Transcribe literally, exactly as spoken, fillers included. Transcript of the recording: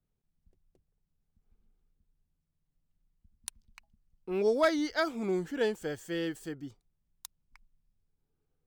Nwowa yi ahunu nhwiren fɛfɛɛfɛ bi.